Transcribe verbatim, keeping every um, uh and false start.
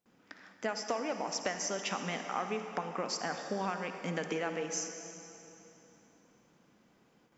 There are stories about Spencer Chapman, Arif Bangros, and Ho Han Rik in the database.